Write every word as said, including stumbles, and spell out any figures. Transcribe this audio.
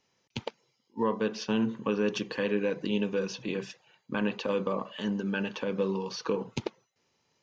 Robertson was educated at the University of Manitoba and the Manitoba Law School.